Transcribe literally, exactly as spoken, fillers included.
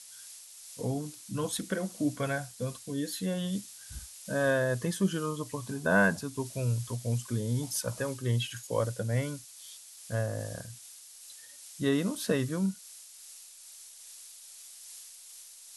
ou não se preocupa, né, tanto com isso. E aí, eh, tem surgido as oportunidades, eu tô com tô com uns clientes, até um cliente de fora também, eh, e aí não sei, viu.